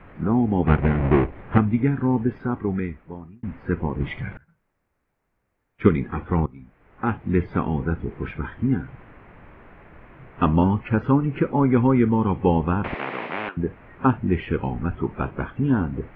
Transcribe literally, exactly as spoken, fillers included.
نام آوردند و همدیگر را به صبر و مهربانی سفارش کردند. چون این افرادی اهل سعادت و خوشبختی هستند. اما کسانی که آیه های ما را باور ندارند اهل شقامت و بدبختی هستند